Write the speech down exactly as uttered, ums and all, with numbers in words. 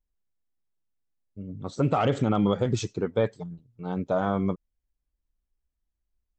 مم. اصل انت عارفني انا ما بحبش الكريبات يعني. أنا- انت